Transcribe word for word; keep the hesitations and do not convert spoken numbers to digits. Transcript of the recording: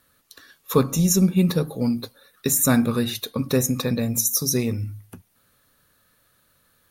Vor diesem Hintergrund ist sein Bericht und dessen Tendenz zu sehen.